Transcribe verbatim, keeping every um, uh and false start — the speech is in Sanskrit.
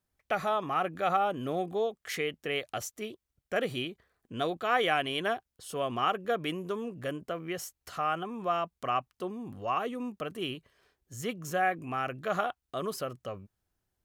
ष्टः मार्गः नो-गो क्षेत्रे अस्ति तर्हि नौकायानेन स्वमार्गबिन्दुं गन्तव्यस्थानं वा प्राप्तुं वायुं प्रति ज़िग्ज़ैग् मार्गः अनुसर्तव्यः।